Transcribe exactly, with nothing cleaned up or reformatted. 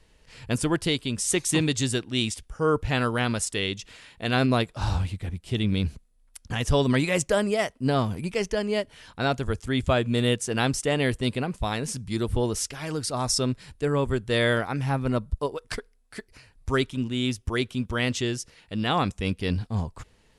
And so we're taking six images at least per panorama stage. And I'm like, oh, you got to be kidding me. And I told them, are you guys done yet? No. Are you guys done yet? I'm out there for three, five minutes, and I'm standing there thinking, I'm fine. This is beautiful. The sky looks awesome. They're over there. I'm having a oh, cr- cr- breaking leaves, breaking branches. And now I'm thinking, oh, cr-